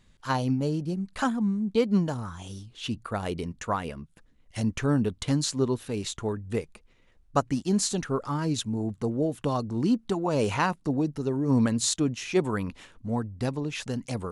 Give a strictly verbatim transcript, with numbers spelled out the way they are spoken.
"I made him come, didn't I?" she cried in triumph, and turned a tense little face toward Vic. But the instant her eyes moved, the wolf dog leaped away half the width of the room and stood shivering, more devilish than ever,